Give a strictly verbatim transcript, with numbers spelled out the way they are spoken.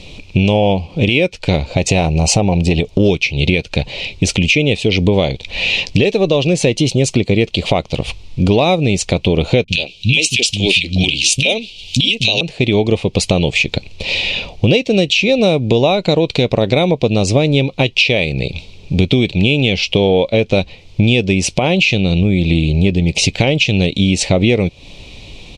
Но редко, хотя на самом деле очень редко, исключения все же бывают. Для этого должны сойтись несколько редких факторов, главный из которых это мастерство фигуриста и талант хореографа-постановщика. У Нейтана Чена была короткая программа под названием «Отчаянный». Бытует мнение, что это недоиспанщина, ну или недомексиканщина, и с Хавьером